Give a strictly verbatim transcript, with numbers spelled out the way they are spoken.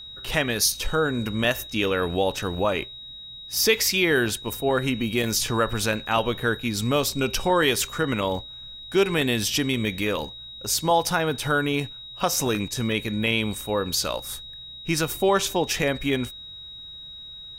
chemist turned meth dealer Walter White. Six years before he begins to represent Albuquerque's most notorious criminal, Goodman is Jimmy McGill, a small-time attorney hustling to make a name for himself. He's a forceful champion